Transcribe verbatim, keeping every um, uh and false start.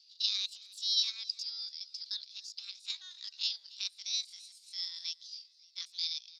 Yeah, as you can see, I have two uh, two bottle pitch behind the saddle. Okay, we passed this. This is uh, like doesn't matter.